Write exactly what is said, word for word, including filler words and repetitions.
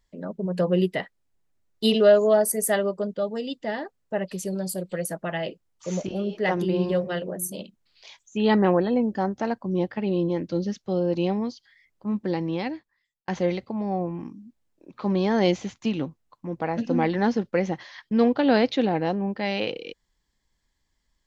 ¿no? Como tu abuelita. Y luego haces algo con tu abuelita para que sea una sorpresa para él, como un Sí, platillo o algo también. así. Sí, a mi abuela le encanta la comida caribeña, entonces podríamos como planear hacerle como comida de ese estilo, como para Ujú. tomarle una sorpresa. Nunca lo he hecho, la verdad, nunca he